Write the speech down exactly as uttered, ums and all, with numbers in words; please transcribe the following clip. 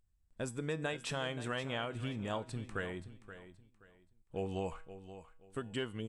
As the midnight chimes rang out, he knelt and prayed. O Lord, forgive me,